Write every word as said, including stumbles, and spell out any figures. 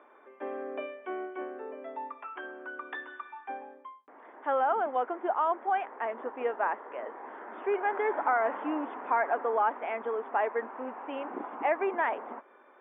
Hello and welcome to On Point. I'm Sofia Vasquez. Street vendors are a huge part of the Los Angeles vibrant food scene every night.